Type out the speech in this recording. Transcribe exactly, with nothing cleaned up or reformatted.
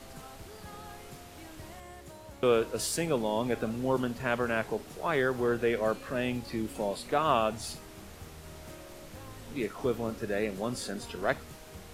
A, a sing-along at the Mormon Tabernacle Choir where they are praying to false gods. The equivalent today, in one sense, direct